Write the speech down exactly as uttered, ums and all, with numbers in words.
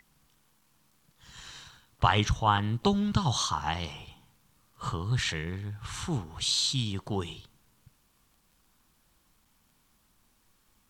百川东到海，何时复西归？